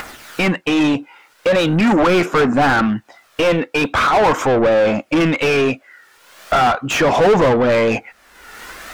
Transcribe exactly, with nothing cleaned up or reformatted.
in a in a new way for them, in a powerful way, in a uh, Jehovah way,